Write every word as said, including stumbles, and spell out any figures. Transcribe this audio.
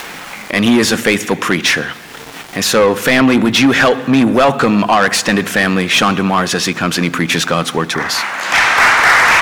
and he is a faithful preacher. And so, family, would you help me welcome our extended family, Sean DeMars, as he comes and he preaches God's word to us.